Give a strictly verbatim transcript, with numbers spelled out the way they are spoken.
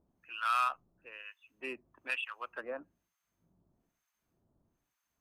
ilaa sideed meesha uga tageen